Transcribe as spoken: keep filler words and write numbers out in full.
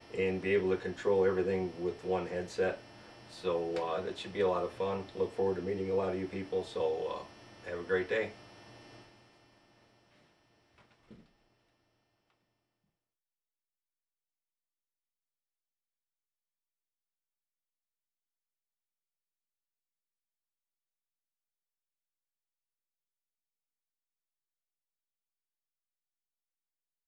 and be able to control everything with one headset. So uh, that should be a lot of fun. Look forward to meeting a lot of you people. So uh, have a great day.